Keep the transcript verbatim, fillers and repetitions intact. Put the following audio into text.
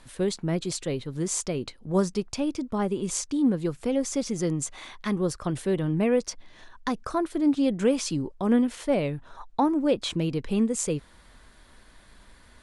first magistrate of this state, was dictated by the esteem of your fellow citizens and was conferred on merit, I confidently address you on an affair on which may depend the safety